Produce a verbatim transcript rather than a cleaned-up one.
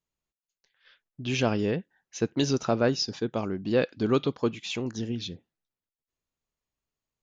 Dujarier, cette mise au travail se fait par le biais de l'autoproduction dirigée.